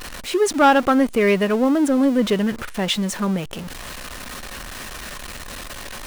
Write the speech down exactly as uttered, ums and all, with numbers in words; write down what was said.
She was brought up on the theory that a woman's only legitimate profession is homemaking.